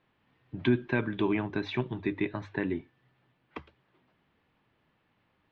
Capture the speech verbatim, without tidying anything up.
Deux tables d'orientation ont été installées.